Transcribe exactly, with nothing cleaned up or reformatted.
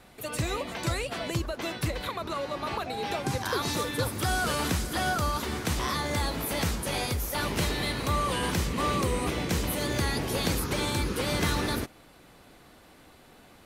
The two, three, leave a good tip. I'ma blow all my money and don't give a shit. I'm on the floor, floor. I love to dance, so give me more, more, till I can't stand it on the